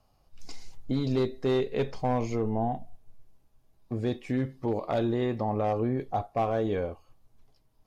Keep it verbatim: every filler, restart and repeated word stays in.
Il était étrangement vêtu pour aller dans la rue à pareille heure.